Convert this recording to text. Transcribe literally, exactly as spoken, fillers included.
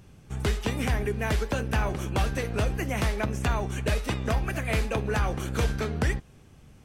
Chuyến hàng đêm nay với tên tàu, mở tiệc lớn tới nhà hàng năm sau để tiếp đón mấy thằng em đồng Lào, không cần biết